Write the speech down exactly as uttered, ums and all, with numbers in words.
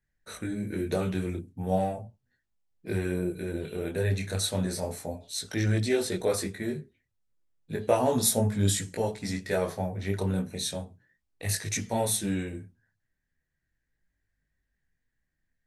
cru euh, dans le développement, euh, euh, euh, dans l'éducation des enfants. Ce que je veux dire, c'est quoi? C'est que les parents ne sont plus le support qu'ils étaient avant. J'ai comme l'impression. Est-ce que tu penses, euh,